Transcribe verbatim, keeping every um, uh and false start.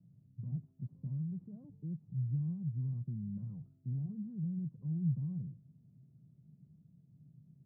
But the star of the show? Its jaw-dropping mouth, larger than its own body.